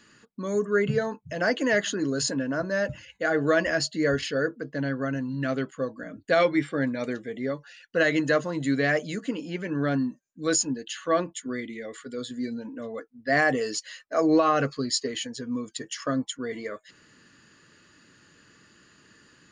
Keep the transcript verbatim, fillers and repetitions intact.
mode radio, and I can actually listen in on that. I run S D R Sharp, but then I run another program. That will be for another video, but I can definitely do that. You can even run listen to trunked radio, for those of you that know what that is. A lot of police stations have moved to trunked radio.